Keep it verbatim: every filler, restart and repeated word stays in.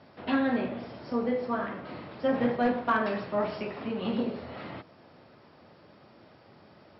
panics, so that's why. Just that's why spanners for sixty minutes.